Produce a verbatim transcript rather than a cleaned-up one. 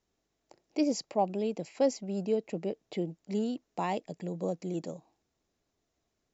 this is probably the first video tribute to Lee by a global leader